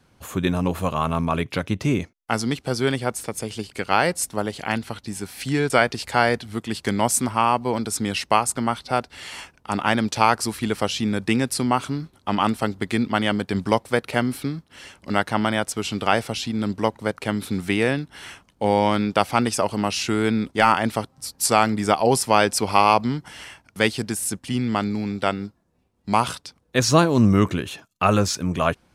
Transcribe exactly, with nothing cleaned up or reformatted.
Für den Hannoveraner Malik Diakité. Also mich persönlich hat es tatsächlich gereizt, weil ich einfach diese Vielseitigkeit wirklich genossen habe und es mir Spaß gemacht hat, an einem Tag so viele verschiedene Dinge zu machen. Am Anfang beginnt man ja mit den Blockwettkämpfen und da kann man ja zwischen drei verschiedenen Blockwettkämpfen wählen. Und da fand ich es auch immer schön, ja, einfach sozusagen diese Auswahl zu haben, welche Disziplinen man nun dann macht. Es sei unmöglich, alles im gleichen